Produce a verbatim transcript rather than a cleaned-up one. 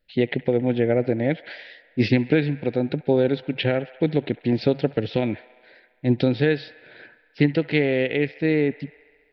que podemos llegar a tener y siempre es importante poder escuchar pues lo que piensa otra persona. Entonces, siento que este tipo